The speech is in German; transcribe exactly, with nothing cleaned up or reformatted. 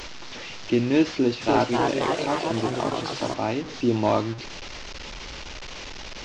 Genüsslich radelte Eckhart an den Autos vorbei, die morgens